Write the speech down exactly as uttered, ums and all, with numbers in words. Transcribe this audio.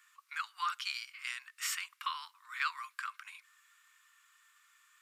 Milwaukee and Saint Paul Railroad Company.